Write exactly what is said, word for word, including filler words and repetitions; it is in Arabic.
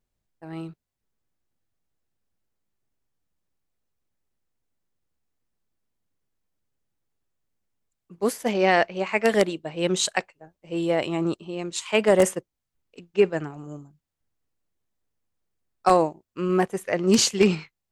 تمام. بص، هي هي حاجة غريبة، هي مش أكلة، هي يعني هي مش حاجة ريسبت. الجبن عموما. اه، ما تسألنيش ليه.